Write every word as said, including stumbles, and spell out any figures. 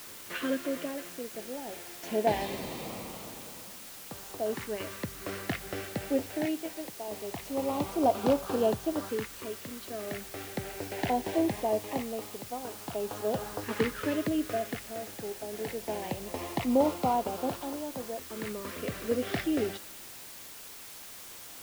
Colourful galaxies of light. To them, Space Rift. With three different sizes to allow to let your creativity take control. Our full-size and most advanced Space Rips have incredibly versatile full bundle design, more fibre than any other whip on the market, with a huge